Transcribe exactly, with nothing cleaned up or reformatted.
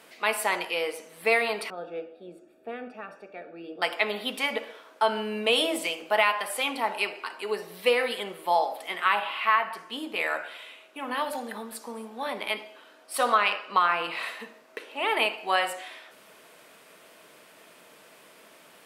My son is very intelligent. He's fantastic at reading. Like, I mean, he did amazing, but at the same time, it, it was very involved, and I had to be there. You know, and I was only homeschooling one. And so my, my panic was,